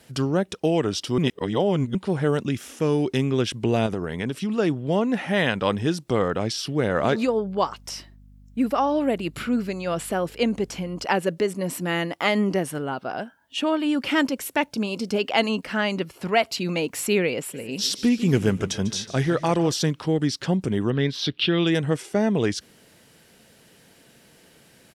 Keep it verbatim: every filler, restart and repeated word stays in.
direct orders to an or your incoherently faux English blathering, and if you lay one hand on his bird, I swear I— You're what? You've already proven yourself impotent as a businessman and as a lover. Surely you can't expect me to take any kind of threat you make seriously. Speaking of impotent, I hear Ottawa Saint Corby's company remains securely in her family's